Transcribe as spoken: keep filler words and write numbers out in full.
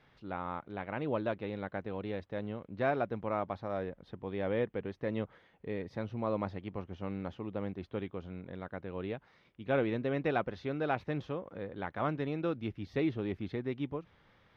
la, la gran igualdad que hay en la categoría este año. Ya la temporada pasada se podía ver, pero este año eh, se han sumado más equipos que son absolutamente históricos en, en la categoría. Y claro, evidentemente la presión del ascenso eh, la acaban teniendo dieciséis o diecisiete equipos,